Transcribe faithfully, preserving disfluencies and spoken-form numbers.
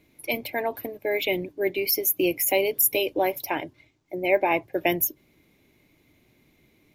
Internal conversion reduces the excited state lifetime and thereby prevents